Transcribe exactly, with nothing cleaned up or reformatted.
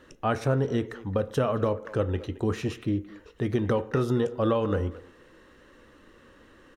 آشا نے ایک بچہ اڈاپٹ کرنے کی کوشش کی لیکن ڈاکٹرز نے الاؤ نہیں